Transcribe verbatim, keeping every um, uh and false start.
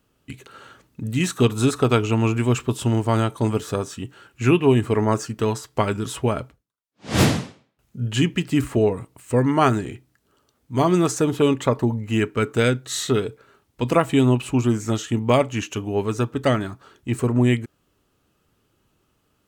Discord zyska także możliwość podsumowania konwersacji. Źródło informacji to Spider's Web. G P T cztery for Money. Mamy następcę czatu G P T trzy. Potrafi on obsłużyć znacznie bardziej szczegółowe zapytania. Informuje